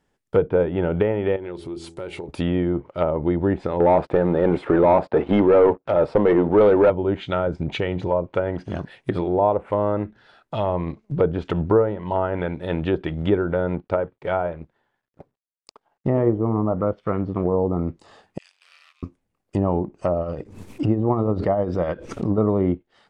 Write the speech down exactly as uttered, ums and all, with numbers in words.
But, uh, you know, Danny Daniels was special to you. Uh, we recently lost him. The industry lost a hero, uh, somebody who really revolutionized and changed a lot of things. Yeah. He's a lot of fun, um, but just a brilliant mind and, and just a get-her-done type guy. And yeah, he's one of my best friends in the world. And, you know, uh, he's one of those guys that literally